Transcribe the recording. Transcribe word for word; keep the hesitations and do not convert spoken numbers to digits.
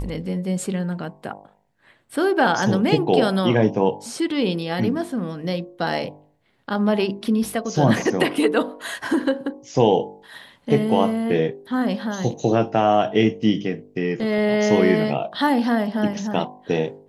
ね、全然知らなかった。そういえば、あの、そう、結免許構意の外と、種類にありまうん、すもんね、いっぱい。あんまり気にしたことそうなんなかったですよ。けど。そう、結構あっえー、て、はいはこ、い。小型 エーティー 検定とか、そういうのえー、がはいはいいくつかあはいはい。って、